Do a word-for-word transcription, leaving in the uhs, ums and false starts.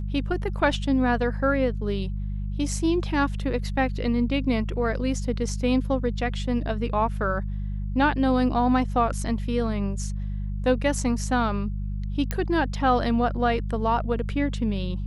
He put the question rather hurriedly. He seemed half to expect an indignant or at least a disdainful rejection of the offer, not knowing all my thoughts and feelings, though guessing some. He could not tell in what light the lot would appear to me.